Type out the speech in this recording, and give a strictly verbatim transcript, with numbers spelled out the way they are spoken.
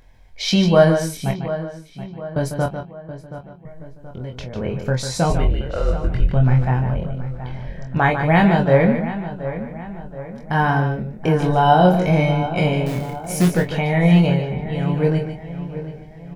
She was my, was the, literally, for so many of the people in my family. My grandmother um, is loved and, and super caring and, you know, really